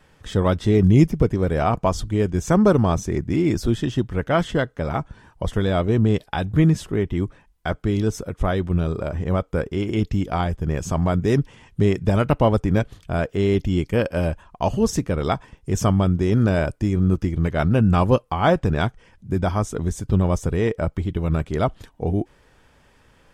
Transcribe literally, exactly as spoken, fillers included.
රජයේ නීතිපතිවරයා පසුගිය දෙසැම්බර් මාසයේදී සුවිශේෂී ප්‍රකාශයක් කළා ඔස්ට්‍රේලියාවේ මේ ඇඩ්මිනිස්ට්‍රේටිව් අපීල්ස් ට්‍රයිබුනල් එවත් ඒ ඒ ටී ආයතනය සම්බන්ධයෙන් මේ දැනට පවතින ඒ ඒ ටී එක අහෝසි කරලා ඒ සම්බන්ධයෙන් තීරණු තීරණ ගන්න නව ආයතනයක් දෙදහස් විසිතුන වසරේ පිහිටවන කියලා ඔහු